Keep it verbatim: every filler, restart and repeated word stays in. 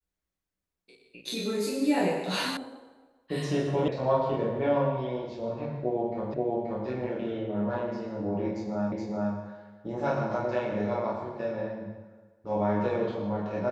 기분 신기하겠다. 그치, 돈이 정확히 몇 명이 지원했고 경고 경쟁률이 얼마인지는 모르겠지만 인사 담당자인 내가 봤을 때는 너 말대로 정말 대단